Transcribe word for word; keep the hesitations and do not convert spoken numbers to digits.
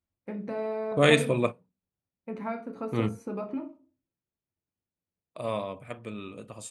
أنت كويس حابب والله. أنت حابب إمم. تتخصص باطنة؟ آه، باحب التخصص